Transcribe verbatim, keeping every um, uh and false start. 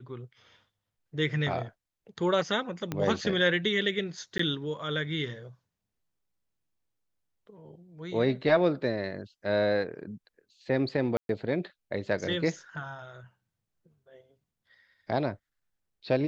बिल्कुल, देखने में हाँ, थोड़ा सा मतलब बहुत वैसे सिमिलैरिटी है, लेकिन स्टिल वो अलग ही है। तो वही वही है। क्या बोलते हैं, सेम सेम बट डिफरेंट, ऐसा करके, सेम्स, हाँ। नहीं। है ना। चलिए,